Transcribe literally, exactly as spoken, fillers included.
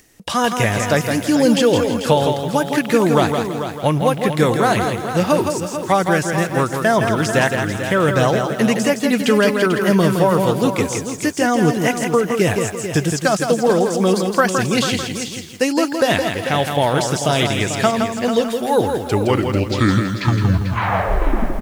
podcast I think you'll enjoy called What Could Go Right. On What Could Go Right, the hosts, Progress Network founder Zachary Karabell and Executive Director Emma Varva Lucas sit down with expert guests to discuss the world's most pressing issues. They look back at how far society has come and look forward to what it will take to